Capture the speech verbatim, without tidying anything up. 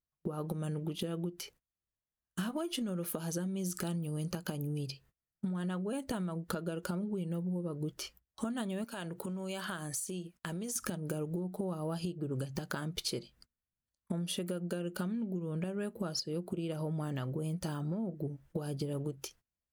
gwaguma nigugira guti ahabw'eki norufahaza amaizi kandi nyowe ntakanywire. Omwana gwetama gukagarukamu gwine obwoba guti hona nyowe kandi kunuya ahansi amaizi kandi garuga oko waawe ahaiguru gatakampikire. Omushega gugarukamu niguronda rwekwaso y'okuriiraho omwana gw'entaama ogu gwagira guti